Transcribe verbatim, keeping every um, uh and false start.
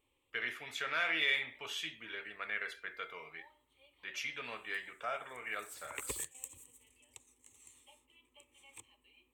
Per i funzionari è impossibile rimanere spettatori. Decidono di aiutarlo a rialzarsi.